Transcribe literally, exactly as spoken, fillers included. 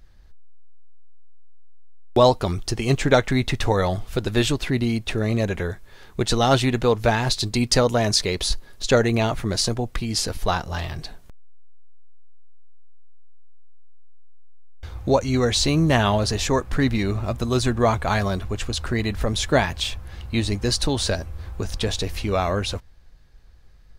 Welcome to the introductory tutorial for the Visual three D Terrain Editor, which allows you to build vast and detailed landscapes starting out from a simple piece of flat land. What you are seeing now is a short preview of the Lizard Rock Island, which was created from scratch using this toolset with just a few hours of